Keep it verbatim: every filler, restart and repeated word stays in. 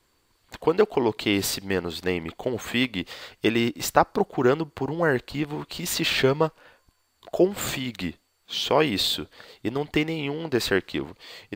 Quando eu coloquei esse menos name config, ele está procurando por um arquivo que se chama config, só isso, e não tem nenhum desse arquivo.